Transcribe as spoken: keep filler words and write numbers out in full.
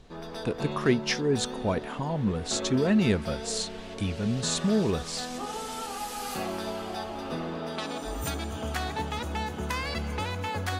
that the creature is quite harmless to any of us, even the smallest.